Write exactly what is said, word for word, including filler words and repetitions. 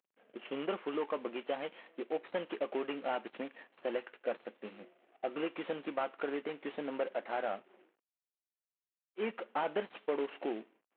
सुंदर फूलों का बगीचा है, ये ऑप्शन के अकॉर्डिंग आप इसमें सेलेक्ट कर सकते हैं। अगले क्वेश्चन की बात कर लेते हैं, क्वेश्चन नंबर अठारह। एक आदर्श पड़ोस को